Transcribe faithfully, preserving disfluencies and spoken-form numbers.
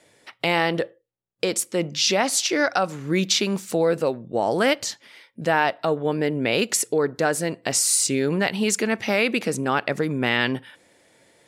And it's the gesture of reaching for the wallet that a woman makes or doesn't assume that he's going to pay, because not every man